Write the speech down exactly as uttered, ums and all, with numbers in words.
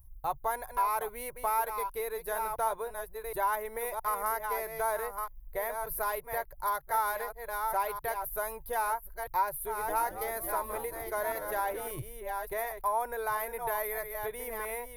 अपन आरवी पार्क केर जनतब, जाहिमे अहाँकेँ दर, कैंपसाइटक आकार, साइटक संख्या आ सुविधाकेँ सम्मिलित करय चाही, केँ ऑनलाइन डायरेक्टरीमे